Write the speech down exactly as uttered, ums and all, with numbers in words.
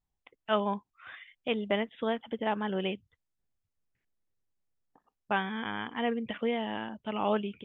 اه، البنات الصغيرة تحب تلعب مع الولاد. فانا بنت اخويا طلعالي